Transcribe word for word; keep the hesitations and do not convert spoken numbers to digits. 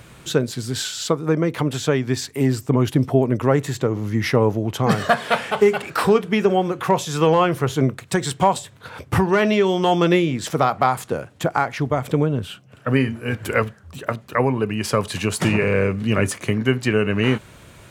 sense is this something they may come to say this is the most important and greatest overview show of all time. It could be the one that crosses the line for us and takes us past perennial nominees for that BAFTA to actual BAFTA winners. I mean, it, I, I wouldn't limit yourself to just the uh, United Kingdom, do you know what I mean?